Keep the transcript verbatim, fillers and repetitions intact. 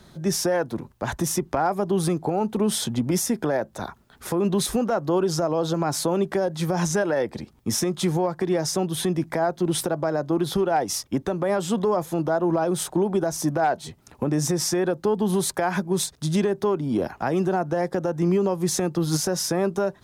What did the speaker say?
de Cedro. Participava dos encontros de bicicleta. Foi um dos fundadores da loja maçônica de Várzea Alegre. Incentivou a criação do Sindicato dos Trabalhadores Rurais e também ajudou a fundar o Lions Clube da cidade, onde exercera todos os cargos de diretoria. Ainda na década de mil novecentos e sessenta,